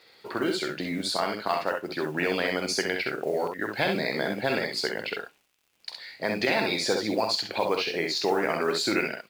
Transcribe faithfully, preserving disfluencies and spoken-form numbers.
producer, do you sign the contract with your real name and signature or your pen name and pen name signature? And Danny says he wants to publish a story under a pseudonym.